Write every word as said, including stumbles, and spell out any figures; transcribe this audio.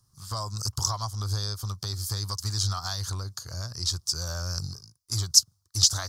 van het programma van de, van de P V V. Wat willen ze nou eigenlijk? Hè? Is het, uh, is het in strijd